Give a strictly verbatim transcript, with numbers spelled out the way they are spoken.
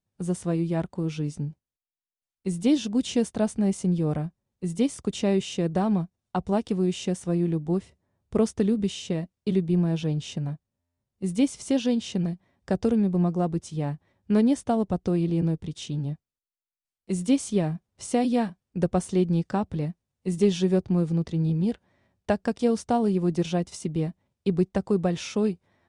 за свою яркую жизнь. Здесь жгучая страстная сеньора, здесь скучающая дама, оплакивающая свою любовь, просто любящая и любимая женщина. Здесь все женщины, которыми бы могла быть я, но не стала по той или иной причине. Здесь я, вся я, до последней капли, здесь живет мой внутренний мир, так как я устала его держать в себе и быть такой большой,